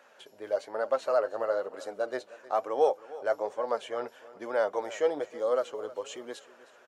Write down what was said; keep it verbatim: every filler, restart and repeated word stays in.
De la semana pasada, la Cámara de Representantes aprobó la conformación de una comisión investigadora sobre posibles